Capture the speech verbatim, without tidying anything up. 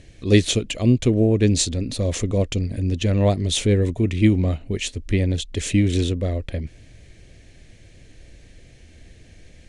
At least such untoward incidents are forgotten in the general atmosphere of good humour which the pianist diffuses about him.